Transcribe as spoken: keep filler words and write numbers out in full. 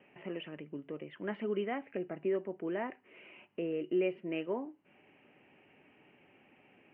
a los agricultores. Una seguridad que el Partido Popular eh, les negó